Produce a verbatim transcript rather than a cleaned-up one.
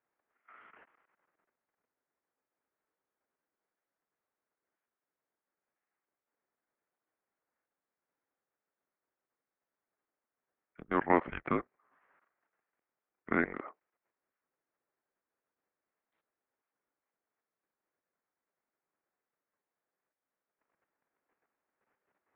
Señor Rosita, venga.